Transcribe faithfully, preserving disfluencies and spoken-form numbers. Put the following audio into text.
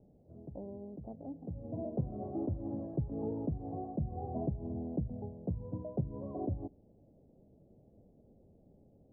وتابعوا.